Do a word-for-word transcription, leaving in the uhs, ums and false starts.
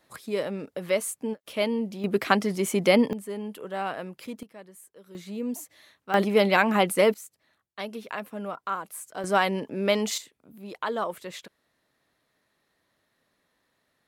hier im Westen kennen, die bekannte Dissidenten sind oder ähm, Kritiker des Regimes, war Li Wenliang halt selbst eigentlich einfach nur Arzt, also ein Mensch wie alle auf der Straße.